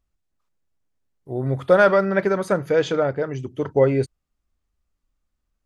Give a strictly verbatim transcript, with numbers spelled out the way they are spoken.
ومقتنع بقى ان انا كده مثلا فاشل، انا كده مش دكتور كويس.